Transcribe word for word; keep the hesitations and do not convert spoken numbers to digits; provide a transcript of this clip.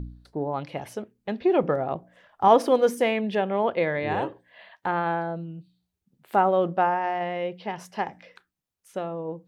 School on Cassim and Peterborough, also in the same general area, yep. um, followed by Cass Tech. So